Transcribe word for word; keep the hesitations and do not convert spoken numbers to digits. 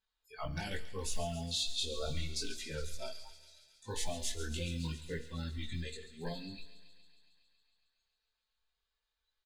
the automatic profiles. So that means that if you have a profile for a game like QuakeLab, you can make it run